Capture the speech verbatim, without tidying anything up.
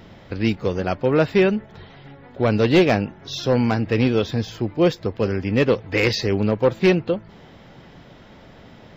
rico de la población. Cuando llegan son mantenidos en su puesto por el dinero de ese uno por ciento.